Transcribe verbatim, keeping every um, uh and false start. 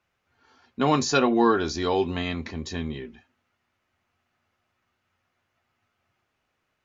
No one said a word as the old man continued.